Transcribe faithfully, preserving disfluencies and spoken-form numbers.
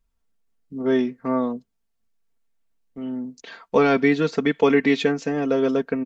वही हाँ। हम्म। और अभी जो सभी पॉलिटिशियंस हैं अलग अलग